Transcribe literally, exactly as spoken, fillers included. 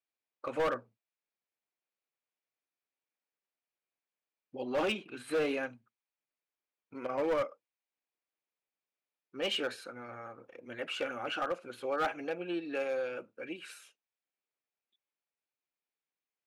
كفارة. والله ازاي يعني؟ ما هو ماشي، بس انا ما لعبش، انا معلش عرفت، بس هو راح من نابولي لباريس.